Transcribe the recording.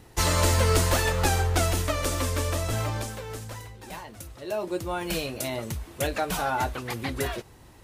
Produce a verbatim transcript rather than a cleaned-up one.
Yan. Hello, good morning and welcome sa ating video.